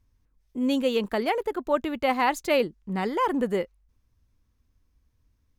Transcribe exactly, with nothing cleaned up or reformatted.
நீங்க என் கல்யாணத்துக்கு போட்டுவிட்ட hair style நல்லா இருந்தது.